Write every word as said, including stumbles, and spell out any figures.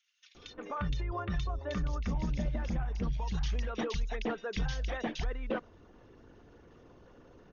The party when they bust a new tune, they a girl jump up. We love the weekend cause the girls get ready to